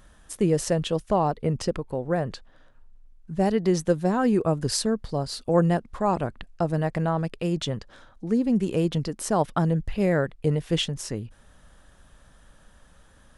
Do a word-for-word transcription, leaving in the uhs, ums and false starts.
It's the essential thought in typical rent, that it is the value of the surplus or net product of an economic agent, leaving the agent itself unimpaired in efficiency.